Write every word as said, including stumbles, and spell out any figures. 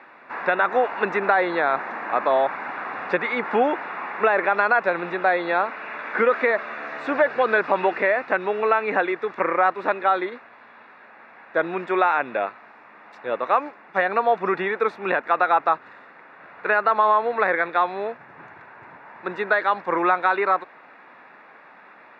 dan aku mencintainya. Atau jadi ibu melahirkan anak dan mencintainya. 그렇게 수백 번을 반복해 dan mengulangi hal itu beratusan kali dan muncullah Anda. Ya toh, kamu bayangin mau bunuh diri terus melihat kata-kata ternyata mamamu melahirkan kamu, mencintai kamu berulang kali ratu